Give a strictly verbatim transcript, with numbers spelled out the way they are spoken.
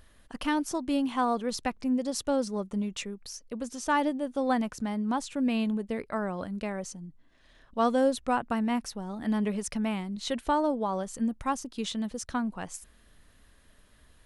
A council being held respecting the disposal of the new troops, it was decided that the Lennox men must remain with their earl in garrison, while those brought by Maxwell and under his command should follow Wallace in the prosecution of his conquests.